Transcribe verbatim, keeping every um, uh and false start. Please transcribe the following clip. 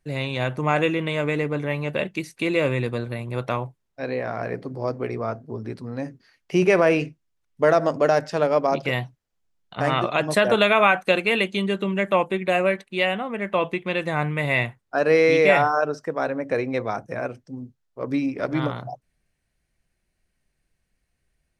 नहीं यार, तुम्हारे लिए नहीं अवेलेबल रहेंगे तो यार किसके लिए अवेलेबल रहेंगे बताओ। अरे यार, ये तो बहुत बड़ी बात बोल दी तुमने। ठीक है भाई, बड़ा बड़ा अच्छा लगा बात ठीक कर। है। थैंक यू हाँ सो मच अच्छा तो यार। लगा बात करके, लेकिन जो तुमने टॉपिक डाइवर्ट किया है ना, मेरे टॉपिक मेरे ध्यान में है। अरे ठीक है। यार, उसके बारे में करेंगे बात यार, तुम अभी अभी मत। हाँ